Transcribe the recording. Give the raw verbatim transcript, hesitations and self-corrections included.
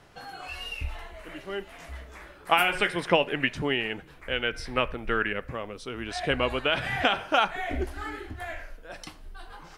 In between? Uh, this next one's called In Between, and it's nothing dirty, I promise. So we just came up with that.